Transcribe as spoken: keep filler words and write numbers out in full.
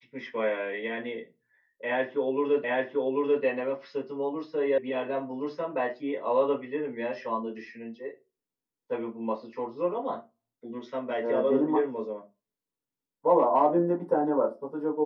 çıkmış bayağı. Yani eğer ki olur da eğer ki olur da deneme fırsatım olursa ya bir yerden bulursam belki alabilirim ya şu anda düşününce. Tabii bulması çok zor ama bulursam belki ee, alabilirim benim... o zaman. Valla abimde bir tane var. Satacak